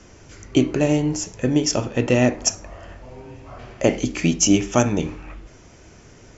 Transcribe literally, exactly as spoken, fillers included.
IT plans A mix of A debt and equity funding